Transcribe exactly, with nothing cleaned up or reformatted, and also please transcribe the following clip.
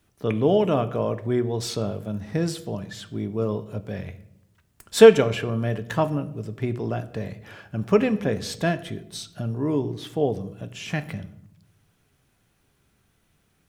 The Lord our God we will serve, and his voice we will obey. So Joshua made a covenant with the people that day and put in place statutes and rules for them at Shechem.